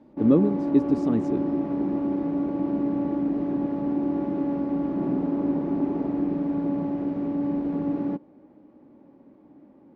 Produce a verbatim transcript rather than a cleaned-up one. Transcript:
The moment is decisive.